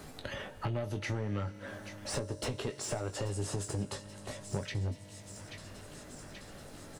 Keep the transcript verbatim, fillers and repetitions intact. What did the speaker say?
Another dreamer, said the ticket salitator's assistant, watching them.